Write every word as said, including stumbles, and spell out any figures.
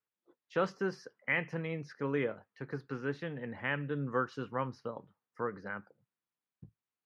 Justice Antonin Scalia took his position in "Hamdan versus Rumsfeld", for example.